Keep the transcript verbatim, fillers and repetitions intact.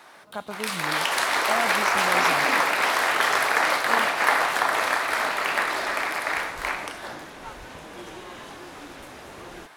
Capa vermelha. Ela disse em voz alta.